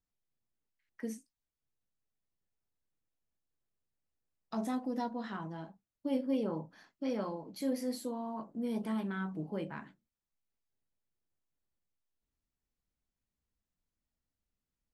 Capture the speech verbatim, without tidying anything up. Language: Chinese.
可是哦，照顾到不好的，会会有会有，就是说虐待吗？不会吧？